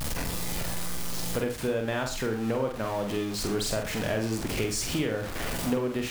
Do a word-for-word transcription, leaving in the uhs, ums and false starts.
But if the master no acknowledges the reception, as is the case here, no additional